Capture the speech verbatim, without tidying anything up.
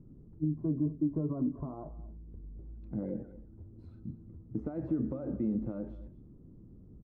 He said just because I'm caught. Alright. Besides your butt being touched,